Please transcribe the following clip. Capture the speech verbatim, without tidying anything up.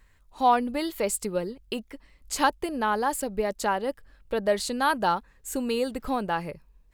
Hornbill festival ਇੱਕ ਛੱਤ ਨਾਲਾਂ ਸਭਿਆਚਾਰਕ ਪ੍ਰਦਰਸ਼ਨਾਂ ਦਾ ਸੁਮੇਲ ਦਿਖਾਉਂਦਾ ਹੈ।